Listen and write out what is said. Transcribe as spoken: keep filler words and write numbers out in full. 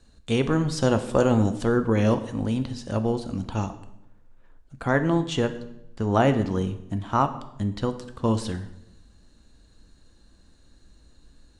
Abram set a foot on the third rail and leaned his elbows on the top. The cardinal chipped delightedly and hopped and tilted closer.